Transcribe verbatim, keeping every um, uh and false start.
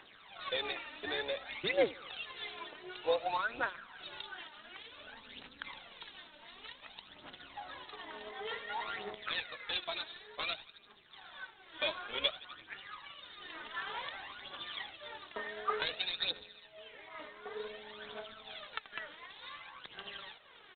Ini, ini, ini. Ini. Mau kemana? Ayo, ayo panas, panas. Oh, udah. Ayo sini, Gus.